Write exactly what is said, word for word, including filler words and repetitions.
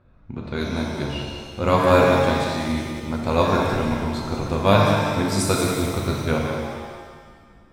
Bo to jednak, wiesz, rower i części metalowe, które mogą skorodować, więc w zasadzie tylko te dwie.